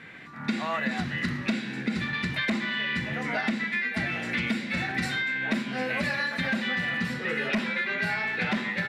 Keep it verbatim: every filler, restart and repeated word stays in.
Ora.